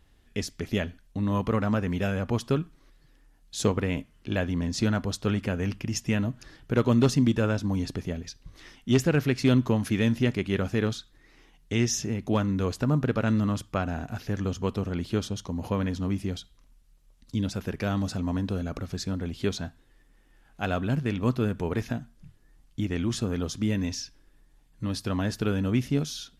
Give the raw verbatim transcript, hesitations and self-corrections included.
especial, un nuevo programa de Mirada de Apóstol sobre la dimensión apostólica del cristiano, pero con dos invitadas muy especiales. Y esta reflexión, confidencia que quiero haceros, es eh, cuando estaban preparándonos para hacer los votos religiosos como jóvenes novicios y nos acercábamos al momento de la profesión religiosa. Al hablar del voto de pobreza y del uso de los bienes, nuestro maestro de novicios